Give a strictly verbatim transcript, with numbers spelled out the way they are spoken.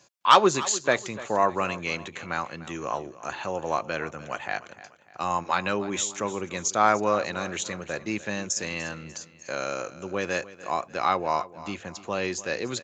I was expecting for our running game to come out and do a, a hell of a lot better than what happened. Um, I know we struggled against Iowa, and I understand with that defense and uh, the way that uh, the Iowa defense plays that it was